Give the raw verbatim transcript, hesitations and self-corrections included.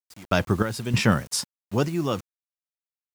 to you by Progressive Insurance. Whether you love